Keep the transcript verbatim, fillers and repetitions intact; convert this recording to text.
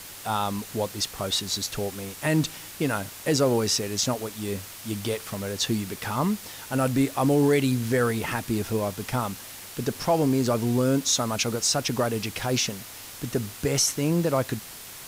um, what this process has taught me. And, you know, as I've always said, it's not what you, you get from it, it's who you become. And I'd be, I'm already very happy of who I've become. But the problem is I've learned so much. I've got such a great education. But the best thing that I could